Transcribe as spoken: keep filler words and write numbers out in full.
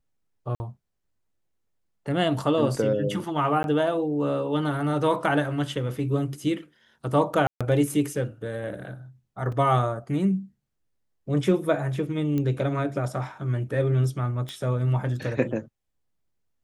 اه تمام انت خلاص، يبقى نشوفه مع بعض بقى و... وانا انا اتوقع لا الماتش هيبقى فيه جوان كتير. اتوقع باريس يكسب آه، أربعة اتنين. ونشوف بقى، هنشوف مين اللي كلامه هيطلع صح اما نتقابل ونسمع الماتش سوا يوم واحد وثلاثين.